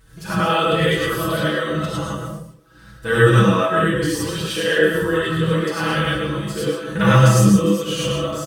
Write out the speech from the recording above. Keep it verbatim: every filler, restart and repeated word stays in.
Tyler paid for flight your own time. There would have been a lot of great resources shared for where you can donate time and money to, and how some of those have shown us.